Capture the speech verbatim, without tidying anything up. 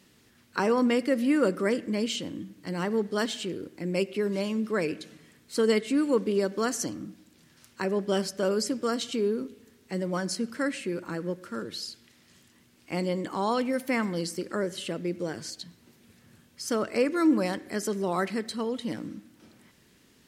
I will make of you a great nation, and I will bless you and make your name great, so that you will be a blessing. I will bless those who bless you, and the ones who curse you I will curse. And in all your families the earth shall be blessed." So Abram went as the Lord had told him.